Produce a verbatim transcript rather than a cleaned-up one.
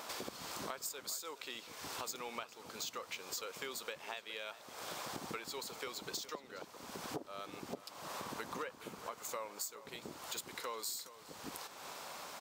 I have to say the Silky has an all-metal construction, so it feels a bit heavier, but it also feels a bit stronger. Um, the grip I prefer on the Silky, just because